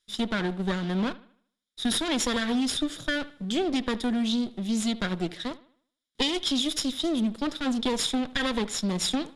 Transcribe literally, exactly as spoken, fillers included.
par le gouvernement, ce sont les salariés souffrant d'une des pathologies visées par décret et qui justifient d'une contre-indication à la vaccination